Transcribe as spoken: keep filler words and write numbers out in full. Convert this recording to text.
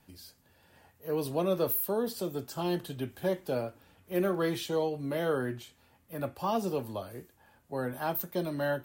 It was one of the first of the time to depict a interracial marriage in a positive light, where an African American